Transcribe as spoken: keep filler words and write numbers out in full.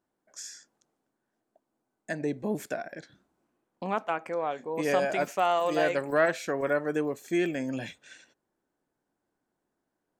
and they both died. Un ataque o algo, yeah, something I, foul. Yeah, like... the rush or whatever they were feeling, like